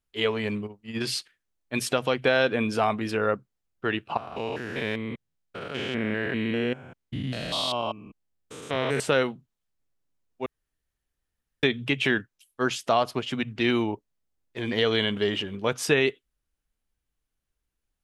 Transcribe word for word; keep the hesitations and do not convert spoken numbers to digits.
alien movies and stuff like that, and zombies are a pretty popular thing. Um, so what, to get your first thoughts, what you would do in an alien invasion? Let's say